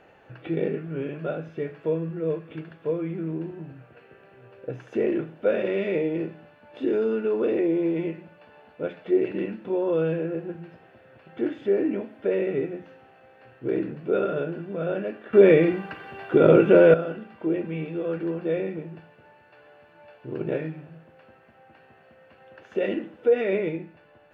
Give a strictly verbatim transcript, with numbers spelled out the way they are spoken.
Killing me myself from looking for you. I said a fan to the wind. My standing point to send your face. With burn when I crave, cause I am screaming on your name. Your name. Send fame.